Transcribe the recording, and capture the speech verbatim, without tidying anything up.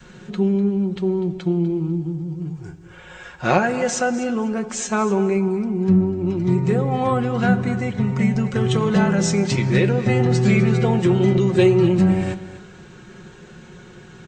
Tum, tum, tum. Ai, essa milonga que se alonga em mim, me deu um olho rápido e comprido pra eu te olhar assim, te ver ouvir nos trilhos de onde o mundo vem.